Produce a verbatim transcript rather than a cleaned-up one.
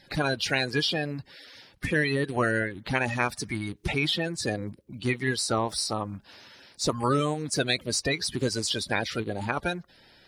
kind of transition period where you kind of have to be patient and give yourself some some room to make mistakes because it's just naturally going to happen.